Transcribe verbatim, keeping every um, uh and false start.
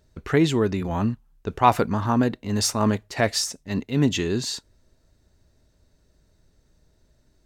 The praiseworthy one, the Prophet Muhammad in Islamic texts and images.